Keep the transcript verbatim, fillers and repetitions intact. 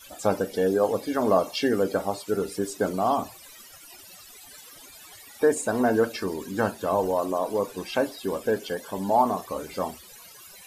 saoจะเกี่ยวกับที่ต้องหลอดชื่อเลยจะ hospital system เนาะแต่สังนายชูยอดจอว่าเราว่าตัวใช้หัวแต่ใจขมอนะก็จง